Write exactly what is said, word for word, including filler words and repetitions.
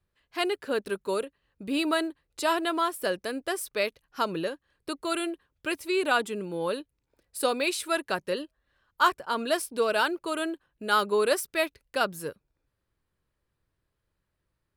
ہٮ۪نہٕ خٲطرٕ کوٚر بھیمن چاہمانا سلطنتس پٮ۪ٹھ حملہٕ تہٕ کوٚرُن پرتھوی راجُن مول سومیشور قتل، اتھ عملس دوران کوٚرُن ناگورس پٮ۪ٹھ قبضہٕ۔